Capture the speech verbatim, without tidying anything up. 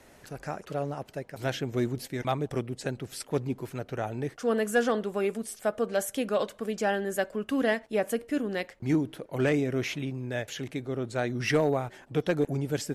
Taka naturalna apteka. W naszym województwie mamy producentów składników naturalnych. Członek zarządu województwa podlaskiego odpowiedzialny za kulturę Jacek Piorunek. Miód, oleje roślinne, wszelkiego rodzaju zioła. Do tego Uniwersytet